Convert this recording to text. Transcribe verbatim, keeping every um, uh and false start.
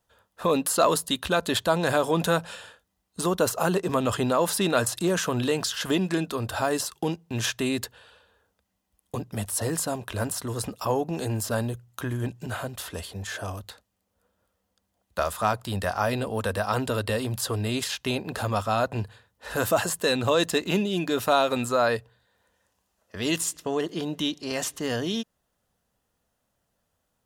und saust die glatte Stange herunter, so dass alle immer noch hinaufsehen, als er schon längst schwindelnd und heiß unten steht und mit seltsam glanzlosen Augen in seine glühenden Handflächen schaut. Da fragt ihn der eine oder der andere der ihm zunächst stehenden Kameraden, was denn heute in ihn gefahren sei. »Willst wohl in die erste Rie?«